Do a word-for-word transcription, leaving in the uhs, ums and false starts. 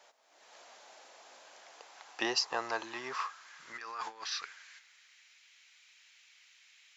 песня налив мелагосы